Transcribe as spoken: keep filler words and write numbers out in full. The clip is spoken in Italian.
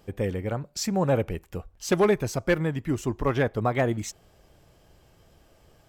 e Telegram Simone Repetto. Se volete saperne di più sul progetto, magari vi